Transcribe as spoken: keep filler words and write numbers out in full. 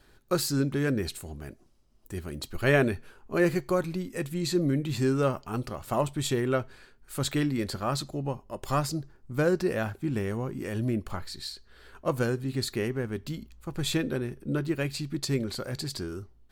og siden blev jeg næstformand. Det var inspirerende, og jeg kan godt lide at vise myndigheder, andre fagspecialer, forskellige interessegrupper og pressen, hvad det er, vi laver i almen praksis, og hvad vi kan skabe af værdi for patienterne, når de rigtige betingelser er til stede.